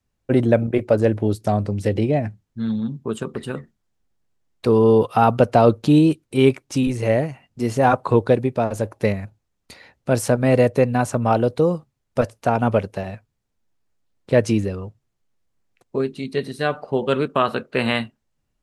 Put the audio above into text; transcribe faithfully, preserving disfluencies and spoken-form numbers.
थोड़ी लंबी पजल पूछता हूँ तुमसे, ठीक है? हम्म, पूछो पूछो। तो आप बताओ कि एक चीज है जिसे आप खोकर भी पा सकते हैं, पर समय रहते ना संभालो तो पछताना पड़ता है। क्या चीज है वो? कोई चीज है जिसे आप खोकर भी पा सकते हैं